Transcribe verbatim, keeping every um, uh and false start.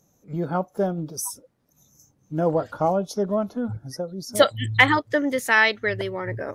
You help them just know what college they're going to? Is that what you said? So I help them decide where they want to go.